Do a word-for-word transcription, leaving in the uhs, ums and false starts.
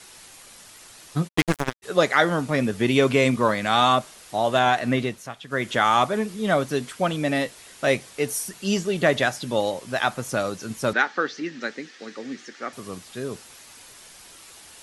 Because, like, I remember playing the video game growing up, all that, and they did such a great job. And, you know, it's a twenty minute, like, it's easily digestible, the episodes. And so that first season's, I think, like, only six episodes, too.